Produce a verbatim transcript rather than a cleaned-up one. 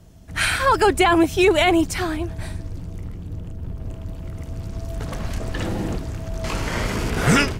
I'll go down with you anytime.